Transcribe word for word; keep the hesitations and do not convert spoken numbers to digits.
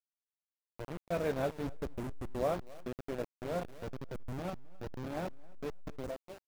Herritarren alde hitze politikoa, federazioa, herritasuna, herria, beste